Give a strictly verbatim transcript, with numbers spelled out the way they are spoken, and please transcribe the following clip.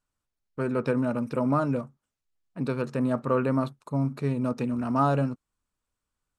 pues lo terminaron traumando. Entonces él tenía problemas con que no tenía una madre, no